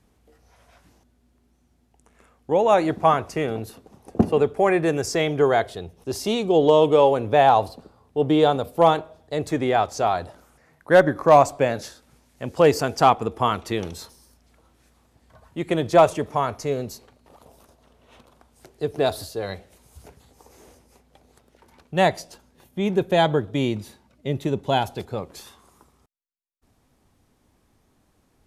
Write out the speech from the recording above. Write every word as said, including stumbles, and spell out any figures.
Roll out your pontoons so they're pointed in the same direction. The Sea Eagle logo and valves will be on the front and to the outside. Grab your cross bench and place on top of the pontoons. You can adjust your pontoons if necessary. Next, feed the fabric beads into the plastic hooks.